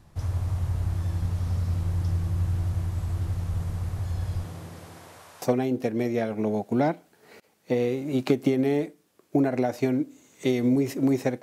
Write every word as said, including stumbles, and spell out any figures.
Zona intermedia del globo ocular eh, y que tiene una relación eh, muy, muy cercana